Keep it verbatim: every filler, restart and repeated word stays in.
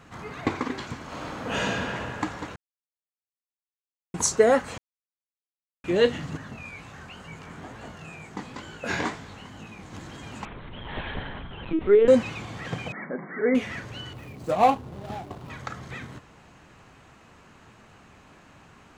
Stack. Good. Keep breathing. That's three. Stop.